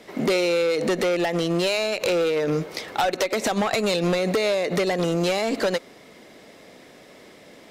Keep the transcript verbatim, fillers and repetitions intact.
de, desde la niñez, eh, ahorita que estamos en el mes de, de la niñez, con